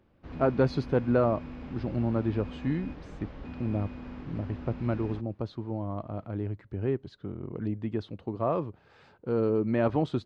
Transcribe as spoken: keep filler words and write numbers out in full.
Ah, à ce stade-là, on en a déjà reçu. On n'arrive pas malheureusement pas souvent à, à, à les récupérer parce que les dégâts sont trop graves. Euh, mais avant ce